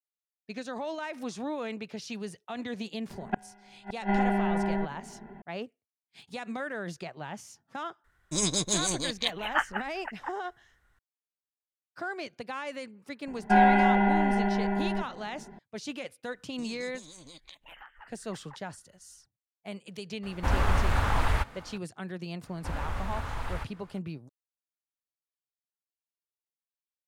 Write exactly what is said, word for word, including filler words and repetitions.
because her whole life was ruined because she was under the influence. Yet pedophiles get less, right? Yet murderers get less, huh? Traffickers get less, right? Huh? Kermit, the guy that freaking was tearing out wombs and shit, he got less, but she gets thirteen years because social justice. And they didn't even take into account that she was under the influence of alcohol, where people can be